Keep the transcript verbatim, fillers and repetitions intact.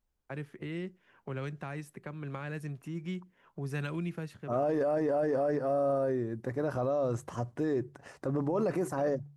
عارف ايه، ولو انت عايز تكمل معاه لازم تيجي، وزنقوني فشخ بقى. اي اي اي اي اي انت كده خلاص اتحطيت. طب بقول لك ايه صحيح،